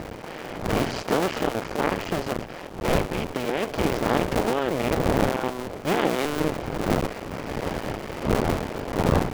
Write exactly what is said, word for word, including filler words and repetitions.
we still show flashes of they beat the Yankees nine to one. Um, yeah,